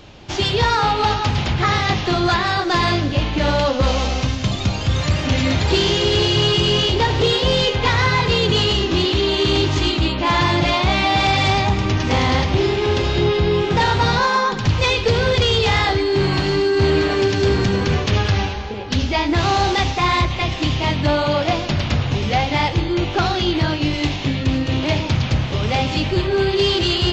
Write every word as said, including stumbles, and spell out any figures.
しよう、あとは万華鏡、月の光に導かれ、何度も巡り合う。星座の瞬き数え、占う恋の行方、同じ国に